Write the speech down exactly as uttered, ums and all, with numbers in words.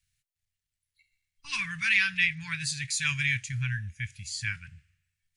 Hello everybody, I'm Nate Moore. This is Excel video two hundred fifty-seven.